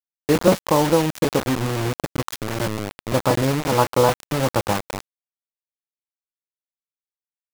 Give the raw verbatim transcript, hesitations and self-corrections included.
Va coure uns catorze minuts aproximadament, depenent de la classe de patata.